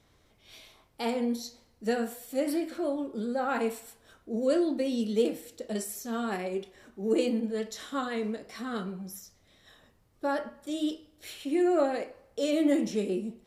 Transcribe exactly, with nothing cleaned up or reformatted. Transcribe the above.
And the physical life will be left aside when the time comes. But the pure energy